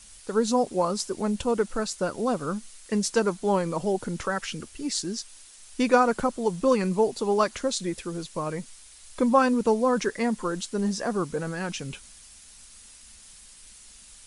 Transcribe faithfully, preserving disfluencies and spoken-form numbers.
The result was that when Toda pressed that lever, instead of blowing the whole contraption to pieces, he got a couple of billion volts of electricity through his body, combined with a larger amperage than has ever been imagined.